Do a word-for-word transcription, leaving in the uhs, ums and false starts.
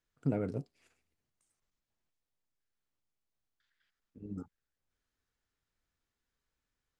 la verdad. No.